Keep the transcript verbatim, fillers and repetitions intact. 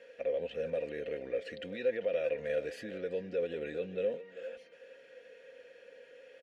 ahora vamos a llamarle irregular, si tuviera que pararme a decirle dónde va a llover y dónde no,